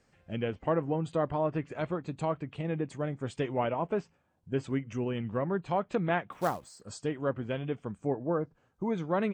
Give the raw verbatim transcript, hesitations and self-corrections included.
And as part of Lone Star Politics' effort to talk to candidates running for statewide office, this week Julian Grummer talked to Matt Krause, a state representative from Fort Worth, who is running